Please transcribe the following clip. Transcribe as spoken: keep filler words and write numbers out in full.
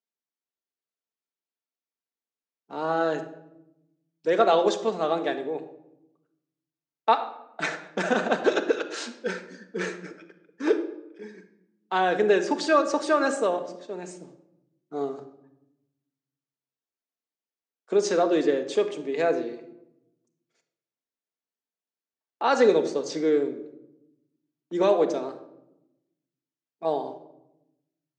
아 내가 나가고 싶어서 나간 게 아니고 아. 아 근데 속 시원 속 시원했어. 속 시원했어. 어. 그렇지. 나도 이제 취업 준비해야지. 아직은 없어. 지금 이거 하고 있잖아. 어.